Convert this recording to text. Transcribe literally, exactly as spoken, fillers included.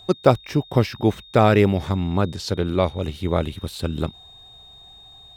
تَتھ چھُ خۄش گُفتارے محمد صلی اللہ علیہ وسلم۔